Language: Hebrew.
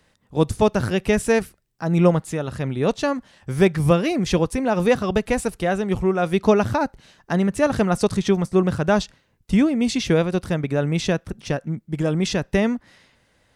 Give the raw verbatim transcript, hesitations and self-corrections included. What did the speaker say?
רודפות אחרי כסף, אני לא מציע לכם להיות שם, וגברים שרוצים להרוויח הרבה כסף, כי אז הם יוכלו להביא כל אחת, אני מציע לכם לעשות חישוב מסלול מחדש, תהיו עם מישהי שאוהבת אתכם בגלל מי, שאת, ש... בגלל מי שאתם,